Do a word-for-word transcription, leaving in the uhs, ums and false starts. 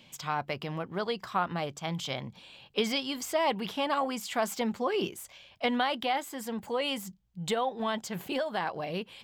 topic, and what really caught my attention is that you've said we can't always trust employees. And my guess is employees don't want to feel that way